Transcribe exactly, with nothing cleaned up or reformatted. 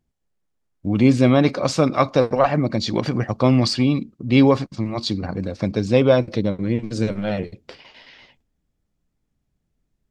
وليه الزمالك اصلا اكتر واحد ما كانش بيوافق بالحكام المصريين، ليه وافق في الماتش بالحاجه ده؟ فانت ازاي بقى كجماهير الزمالك